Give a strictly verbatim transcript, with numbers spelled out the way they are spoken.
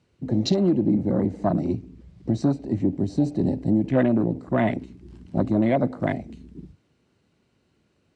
continue to be very funny, persist, if you persist in it, then you turn into a crank, like any other crank.